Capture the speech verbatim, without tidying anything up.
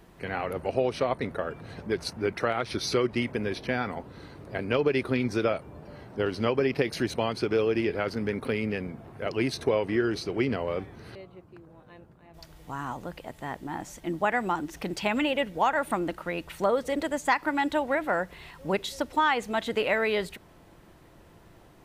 out of a whole shopping cart. That's, the trash is so deep in this channel and nobody cleans it up. There's nobody takes responsibility. It hasn't been cleaned in at least twelve years that we know of. Wow, look at that mess. In wetter months, contaminated water from the creek flows into the Sacramento River, which supplies much of the area's